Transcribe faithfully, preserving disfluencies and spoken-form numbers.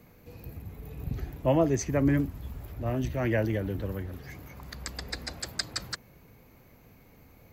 Normalde eskiden benim daha önceki ha geldi geldi ön tarafa geldi.